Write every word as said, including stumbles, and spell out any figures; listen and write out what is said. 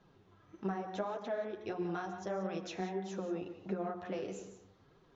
My daughter, you must return to your place.